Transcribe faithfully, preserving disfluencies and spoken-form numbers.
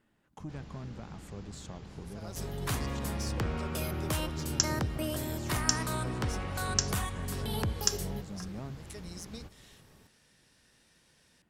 کودکان و افراد سالخورده را